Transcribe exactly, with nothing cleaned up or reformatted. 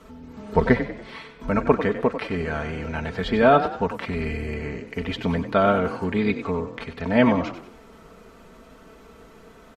¿Por qué? Bueno, ¿por qué? Porque hay una necesidad, porque el instrumental jurídico que tenemos